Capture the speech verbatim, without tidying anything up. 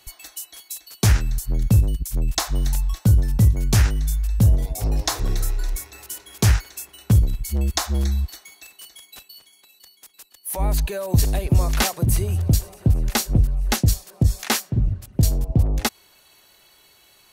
Fast girls ain't my cup of tea.